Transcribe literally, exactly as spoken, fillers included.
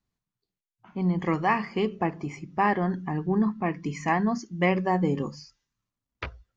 En el rodaje participaron algunos partisanos verdaderos.